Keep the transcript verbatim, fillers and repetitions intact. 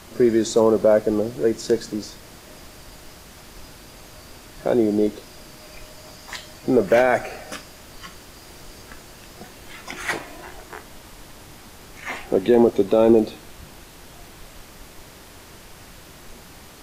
previous owner back in the late sixties. Kind of unique. In the back, again with the diamond